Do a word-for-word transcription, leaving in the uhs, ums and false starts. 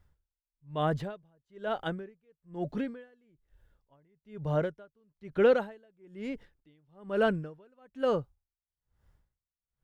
माझ्या भाचीला अमेरिकेत नोकरी मिळाली आणि ती भारतातून तिकडं राहायला गेली तेव्हा मला नवल वाटलं.